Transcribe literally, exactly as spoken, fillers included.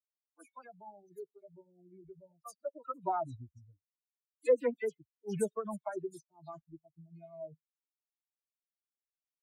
O espanha é bom, o gestor é bom, o líder é bom. Você está colocando vários itens. E aí, de repente, o gestor não faz emissão abaixo do patrimonial.